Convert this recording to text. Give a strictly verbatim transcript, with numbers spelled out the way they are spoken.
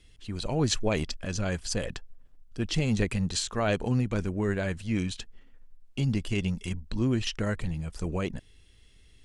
He was always white, as I have said. The change I can describe only by the word I have used, indicating a bluish darkening of the whiteness.